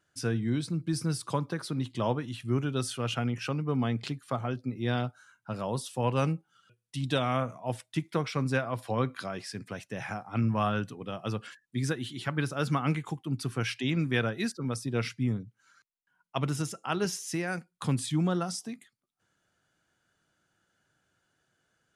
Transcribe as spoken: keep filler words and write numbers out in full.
seriösen Business-Kontext und ich glaube, ich würde das wahrscheinlich schon über mein Klickverhalten eher herausfordern, die da auf TikTok schon sehr erfolgreich sind, vielleicht der Herr Anwalt oder, also wie gesagt, ich, ich habe mir das alles mal angeguckt, um zu verstehen, wer da ist und was die da spielen. Aber das ist alles sehr consumerlastig.